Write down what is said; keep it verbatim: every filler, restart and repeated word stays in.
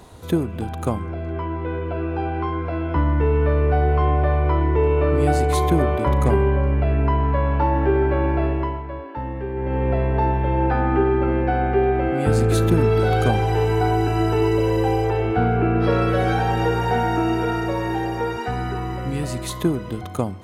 tune dot com musicstool dot com musicstool dot com musicstool dot com